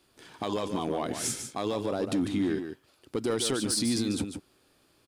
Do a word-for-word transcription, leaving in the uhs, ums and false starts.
I love my wife. I love what I do here. But there are certain seasons